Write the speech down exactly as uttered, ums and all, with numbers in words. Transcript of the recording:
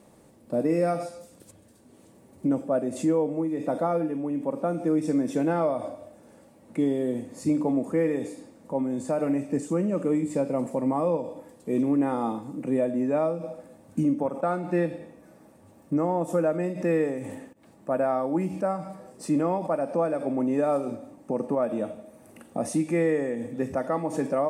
tareas. Nos pareció muy destacable, muy importante. Hoy se mencionaba que cinco mujeres comenzaron este sueño que hoy se ha transformado en una realidad importante, no solamente para Huista, sino para toda la comunidad portuaria. Así que destacamos el trabajo